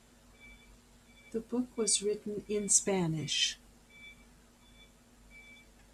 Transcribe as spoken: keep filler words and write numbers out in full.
The book was written in Spanish.